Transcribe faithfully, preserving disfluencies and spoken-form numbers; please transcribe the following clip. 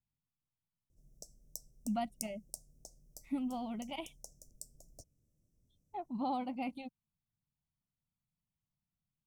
बच गए। वो उड़ गए। वो उड़ गए क्यों?